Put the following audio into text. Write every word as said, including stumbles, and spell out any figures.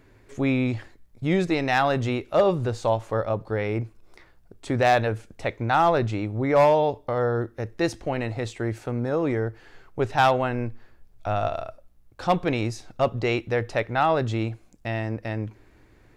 If we use the analogy of the software upgrade to that of technology, we all are at this point in history familiar with how when uh, companies update their technology and, and